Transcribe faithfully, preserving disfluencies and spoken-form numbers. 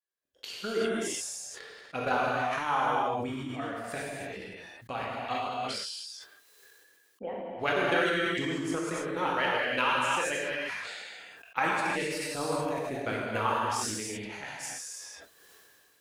curious about how we are affected by others. Yeah. Whether they're even doing something or not, right? Like not like, I used to get so affected by not receiving a text.